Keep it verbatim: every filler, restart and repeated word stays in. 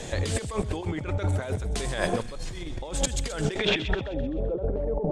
इसके पंख दो मीटर तक फैल सकते हैं। नंबर थ्री, ऑस्ट्रिच के अंडे के छिलके का यूज कलाकृतियों को